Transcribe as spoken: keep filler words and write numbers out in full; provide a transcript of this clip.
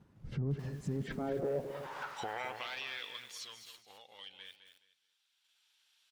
Fluss, Seeschwalbe, Rohrweihe und Sumpfohreule.